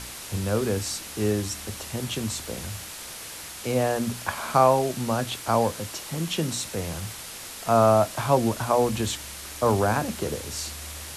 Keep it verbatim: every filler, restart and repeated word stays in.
I notice is attention span, and how much our attention span, uh, how how just erratic it is.